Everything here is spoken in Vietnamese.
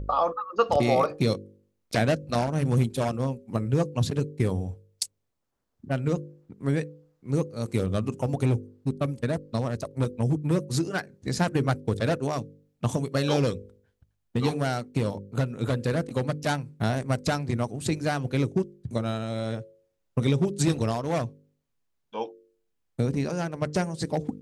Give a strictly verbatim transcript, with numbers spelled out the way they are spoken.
Tao rất tò mò đấy. Kiểu trái đất nó thành một hình tròn đúng không? Mà nước nó sẽ được kiểu là nước mới biết nước uh, kiểu nó có một cái lục trung tâm trái đất, nó gọi là trọng lực, nó hút nước giữ lại cái sát bề mặt của trái đất đúng không? Nó không bị bay lơ lửng. Thế nhưng mà kiểu gần gần trái đất thì có mặt trăng. Đấy, mặt trăng thì nó cũng sinh ra một cái lực hút gọi là một cái lực hút riêng của nó đúng không? Đúng. Ừ, thì rõ ràng là mặt trăng nó sẽ có hút